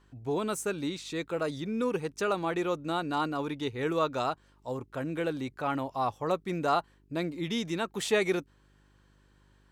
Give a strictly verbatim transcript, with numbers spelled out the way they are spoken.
ಬೋನಸ್ಸಲ್ಲಿ ಶೇಕಡ ಇನ್ನೂರ್ ಹೆಚ್ಚಳ ಮಾಡಿರೋದ್ನ ನಾನ್ ಅವ್ರಿಗೆ ಹೇಳ್ವಾಗ ಅವ್ರ್ ಕಣ್ಗಳಲ್ಲಿ ಕಾಣೋ ಆ ಹೊಳಪಿಂದ ನಂಗ್ ಇಡೀ ದಿನ ಖುಷಿಯಾಗಿರತ್ತೆ.